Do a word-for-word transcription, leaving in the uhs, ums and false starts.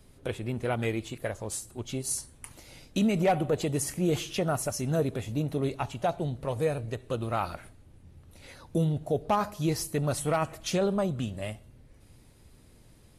președintele Americii, care a fost ucis, imediat după ce descrie scena asasinării președintelui, a citat un proverb de pădurar. Un copac este măsurat cel mai bine